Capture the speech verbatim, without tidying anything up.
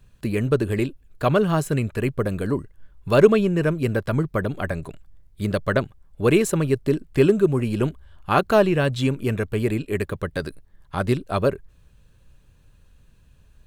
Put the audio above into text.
எண்பதுகளில் கமல்ஹாசனின் திரைப்படங்களுள் வறுமையின் நிறம் என்ற தமிழ்ப் படம் அடங்கும். இந்தப் படம் ஒரே சமயத்தில் தெலுங்கு மொழியிலும் ஆகாலி ராஜ்யம் என்ற பெயரில் எடுக்கப்பட்டது. அதில் அவர்